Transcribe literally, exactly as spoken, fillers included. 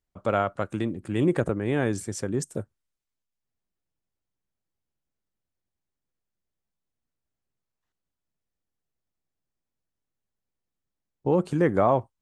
Pra, pra clí- clínica também, a existencialista? Pô, que legal.